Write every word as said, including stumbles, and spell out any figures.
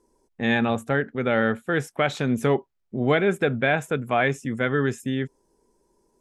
And I'll start with our first question. So what is the best advice you've ever received